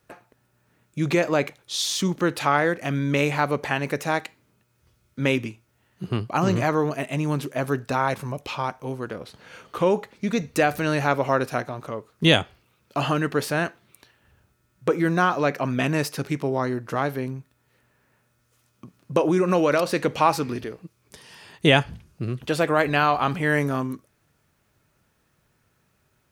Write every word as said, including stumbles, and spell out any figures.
you get like super tired and may have a panic attack, maybe. Mm-hmm. I don't think mm-hmm. ever anyone's ever died from a pot overdose. Coke, you could definitely have a heart attack on Coke. Yeah. A hundred percent. But you're not like a menace to people while you're driving. But we don't know what else it could possibly do. Yeah. Mm-hmm. Just like right now, I'm hearing um